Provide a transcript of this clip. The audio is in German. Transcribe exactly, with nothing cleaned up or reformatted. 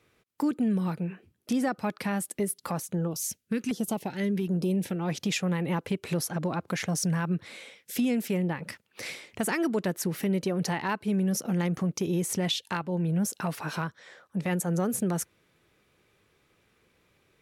Guten Morgen. Dieser Podcast ist kostenlos. Möglich ist er vor allem wegen denen von euch, die schon ein R P Plus Abo abgeschlossen haben. Vielen, vielen Dank. Das Angebot dazu findet ihr unter rp-online.de slash abo-aufwacher. Und wer uns ansonsten was